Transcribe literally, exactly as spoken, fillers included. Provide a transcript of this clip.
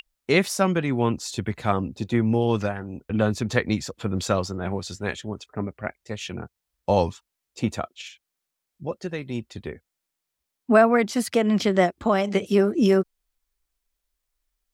if somebody wants to become, to do more than learn some techniques for themselves and their horses, and they actually want to become a practitioner of T-Touch, what do they need to do? Well, we're just getting to that point that you, you